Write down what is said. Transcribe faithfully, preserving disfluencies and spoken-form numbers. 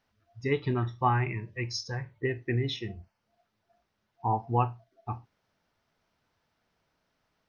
They cannot find an exact definition of what